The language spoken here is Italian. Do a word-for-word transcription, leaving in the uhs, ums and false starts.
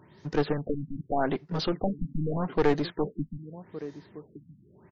presente nei portali, ma soltanto sui monofori disposti